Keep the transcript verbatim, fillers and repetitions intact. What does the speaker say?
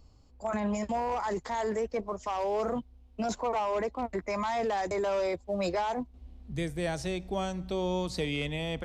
con el mismo alcalde que por favor nos colabore con el tema de, la, de lo de fumigar. ¿Desde hace cuánto se viene